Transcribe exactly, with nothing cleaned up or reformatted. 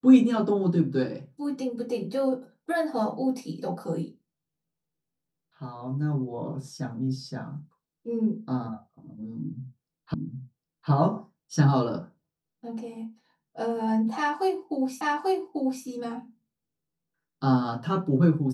不一定要动物，对不对？不一定，不一定，就任何物体都可以。好，那我想一想。嗯啊嗯，好，想好了。OK， 呃，它会呼吸，它会呼吸吗？啊、它不会呼